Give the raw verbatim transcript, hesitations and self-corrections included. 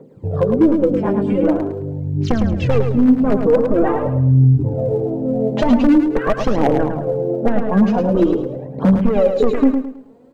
朋友都下去了，向兽兵要夺回来。战争打起来了，外皇城里彭越最初